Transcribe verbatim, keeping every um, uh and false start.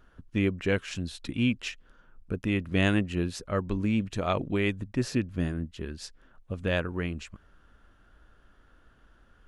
the objections to each, but the advantages are believed to outweigh the disadvantages of that arrangement.